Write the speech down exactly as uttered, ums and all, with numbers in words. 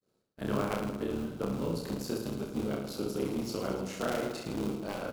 I know I haven't been the most consistent with new episodes lately, so I will try to uh,